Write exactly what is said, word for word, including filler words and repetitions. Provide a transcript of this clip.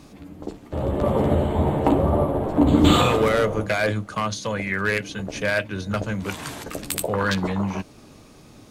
I'm aware of a guy who constantly rapes in chat does nothing but pouring ninja.